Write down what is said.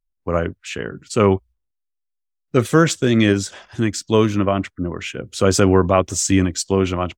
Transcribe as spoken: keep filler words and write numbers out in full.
what I shared. So the first thing is an explosion of entrepreneurship. So I said, we're about to see an explosion of